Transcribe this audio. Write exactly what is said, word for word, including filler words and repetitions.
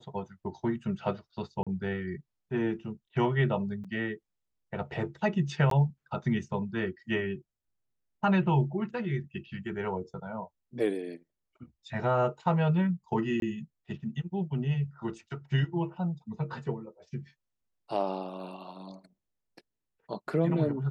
있어가지고 거기 좀 자주 갔었었는데 그때 좀 기억에 남는 게 약간 배 타기 체험 같은 게 있었는데 그게 산에서 꼴짝이 이렇게 길게 내려와 있잖아요. 네네. 제가 타면은 거기 계신 인부분이 그걸 직접 들고 산 정상까지 올라가시는 아, 아, 이런 거 그러면,